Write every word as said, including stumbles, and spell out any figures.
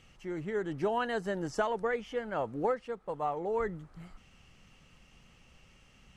You're here to join us in the celebration of worship of our Lord